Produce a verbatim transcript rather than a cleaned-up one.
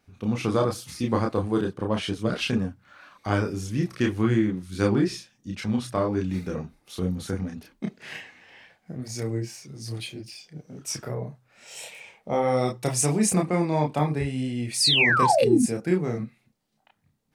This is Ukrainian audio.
Тому що зараз всі багато говорять про ваші звершення, а звідки ви взялись і чому стали лідером в своєму сегменті? Взялись, звучить цікаво. Та взялись, напевно, там, де і всі волонтерські ініціативи.